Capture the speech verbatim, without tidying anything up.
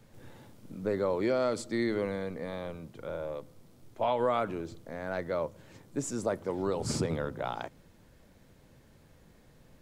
They go, yeah, Steven and, and uh, Paul Rodgers. And I go, this is like the real singer guy.